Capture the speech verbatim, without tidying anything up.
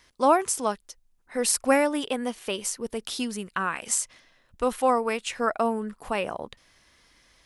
Lawrence looked her squarely in the face with accusing eyes, before which her own quailed.